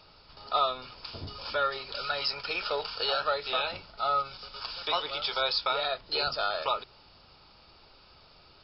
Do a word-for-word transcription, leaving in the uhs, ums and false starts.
Um, very amazing people. Yeah, very funny. Yeah. Um, Big Ricky Gervais fan. Yeah, yeah.